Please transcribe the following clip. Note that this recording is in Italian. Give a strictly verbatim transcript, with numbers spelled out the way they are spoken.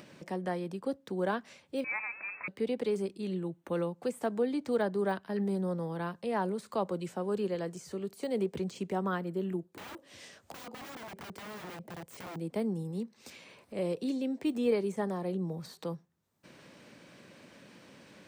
caldaie di cottura e a più riprese il luppolo. Questa bollitura dura almeno un'ora e ha lo scopo di favorire la dissoluzione dei principi amari del luppolo, coagulare le proteine e l'operazione dei tannini, eh, illimpidire e risanare il mosto.